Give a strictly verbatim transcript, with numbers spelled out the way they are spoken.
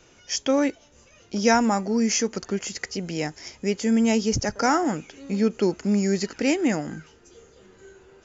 что я могу еще подключить к тебе, ведь у меня есть аккаунт youtube music premium